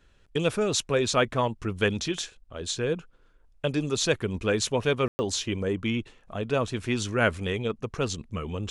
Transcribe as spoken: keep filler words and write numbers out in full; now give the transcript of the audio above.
"In the first place, I can't prevent it," I said, "and in the second place, whatever else he may be, I doubt if he's ravening at the present moment."